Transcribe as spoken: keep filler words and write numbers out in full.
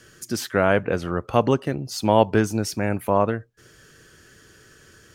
He's described as a Republican, small businessman father.